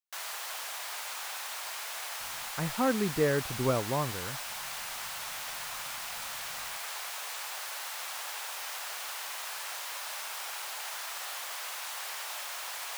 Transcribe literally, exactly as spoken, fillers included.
I hardly dare to dwell longer.